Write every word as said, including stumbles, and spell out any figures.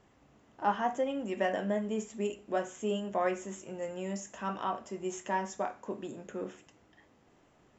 a heartening development this week was seeing voices in the news come out to discuss what could be improved